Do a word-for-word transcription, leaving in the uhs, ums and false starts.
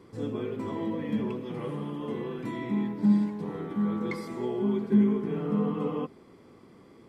Больной он ранит, только Господь любя.